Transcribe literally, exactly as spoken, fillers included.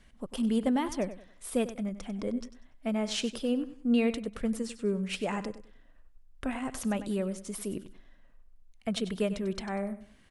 "What can be the matter?" said an attendant, and as she came near to the prince's room, she added, "Perhaps my ear was deceived," and she began to retire.